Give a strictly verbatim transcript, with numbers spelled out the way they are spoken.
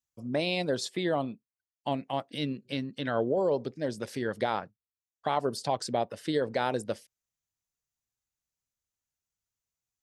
man, there's fear on, on, on in, in, in our world, but then there's the fear of God. Proverbs talks about the fear of God as the